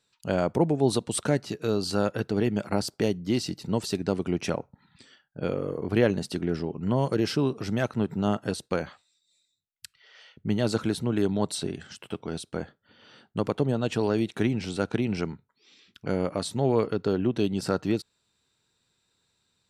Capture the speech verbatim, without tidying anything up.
Пробовал запускать за это время раз пять-десять, но всегда выключал. В реальности гляжу, но решил жмякнуть на СП. Меня захлестнули эмоции. Что такое СП? Но потом я начал ловить кринж за кринжем. Основа – это лютое несоответствие